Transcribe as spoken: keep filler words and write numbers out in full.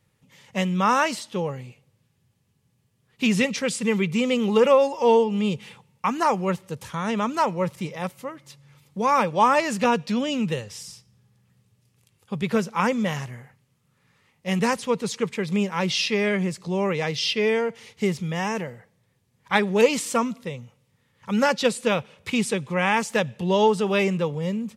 and my story. He's interested in redeeming little old me. I'm not worth the time. I'm not worth the effort. Why? Why is God doing this? Well, because I matter. And that's what the scriptures mean. I share his glory. I share his matter. I weigh something. I'm not just a piece of grass that blows away in the wind.